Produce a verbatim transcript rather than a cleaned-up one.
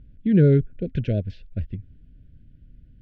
You know, Doctor Jarvis, I think.